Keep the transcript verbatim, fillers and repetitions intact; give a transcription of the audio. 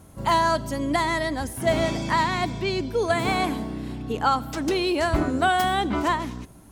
Out tonight and I said I'd be glad. He offered me a mud pie.